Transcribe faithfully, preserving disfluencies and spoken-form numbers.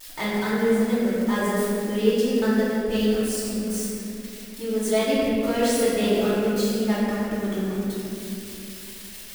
and unreasonable as if raging under the pain of strings. He was ready to curse the day on which he had come to